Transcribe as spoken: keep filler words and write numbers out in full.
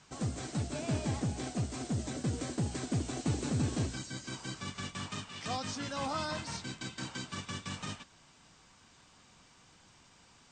Can't see no hands.